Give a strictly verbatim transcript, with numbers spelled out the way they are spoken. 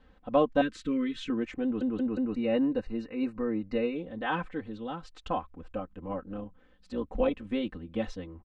About that story, Sir Richmond was, was, was, was the end of his Avebury day, and after his last talk with Doctor Martineau, still quite vaguely guessing